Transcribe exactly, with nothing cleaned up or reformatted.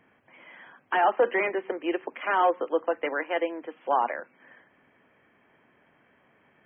I also dreamed of some beautiful cows that looked like they were heading to slaughter.